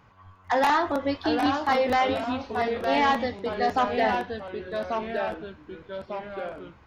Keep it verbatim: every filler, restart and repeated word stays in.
Allow for making these higher values useful in A I because of them.